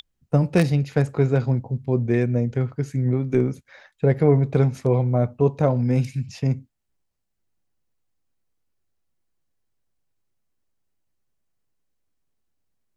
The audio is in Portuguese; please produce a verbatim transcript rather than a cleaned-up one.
Tanta gente faz coisa ruim com poder, né? Então eu fico assim, meu Deus, será que eu vou me transformar totalmente?